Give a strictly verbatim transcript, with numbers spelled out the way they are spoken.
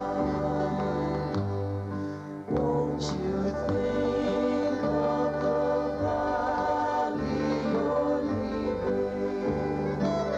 Won't you think of the valley you're leaving?